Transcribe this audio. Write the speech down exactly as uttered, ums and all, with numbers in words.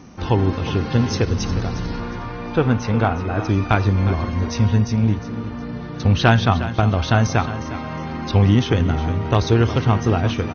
透露的是真切的情感。这份情感来自于白先勇老人的亲身经历，从山上搬到山下，从饮水难到随着河上自来水